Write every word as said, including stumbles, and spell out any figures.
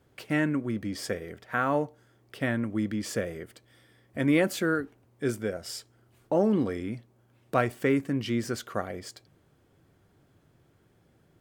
can we be saved? How can we be saved? And the answer is this: only by faith in Jesus Christ.